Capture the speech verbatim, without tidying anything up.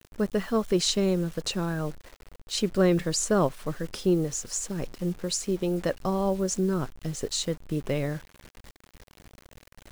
With the healthy shame of a child, she blamed herself for her keenness of sight in perceiving that all was not as it should be there.